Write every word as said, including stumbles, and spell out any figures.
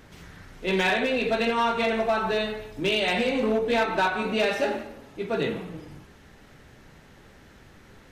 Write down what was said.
ඒ මැරෙමින් ඉපදෙනවා කියන්නේ මොකද්ද? මේ ඇහෙන් රූපයක් දකිද්දී ඇස ඉපදෙනවා.